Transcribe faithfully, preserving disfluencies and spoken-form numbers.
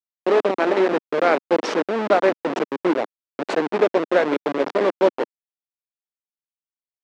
aprueba una ley electoral por segunda vez consecutiva, en sentido contrario, con los solos votos